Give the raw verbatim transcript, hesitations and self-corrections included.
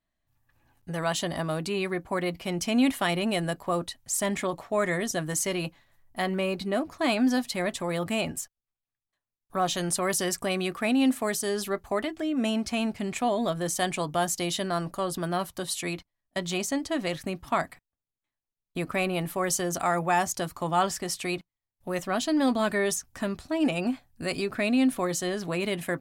The Russian M O D reported continued fighting in the, quote, central quarters of the city and made no claims of territorial gains. Russian sources claim Ukrainian forces reportedly maintain control of the central bus station on Kosmonaftov Street, adjacent to Verkhny Park. Ukrainian forces are west of Kovalska Street, with Russian mill bloggers complaining that Ukrainian forces waited for